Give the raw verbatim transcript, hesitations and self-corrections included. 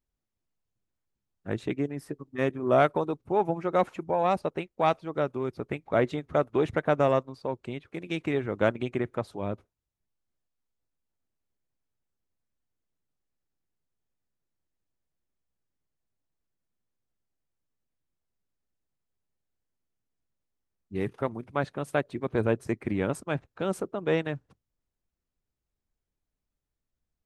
Aí cheguei no ensino médio lá, quando, pô, vamos jogar futebol lá, só tem quatro jogadores, só tem. Aí tinha que ficar dois pra cada lado no sol quente, porque ninguém queria jogar, ninguém queria ficar suado. E aí fica muito mais cansativo, apesar de ser criança, mas cansa também, né?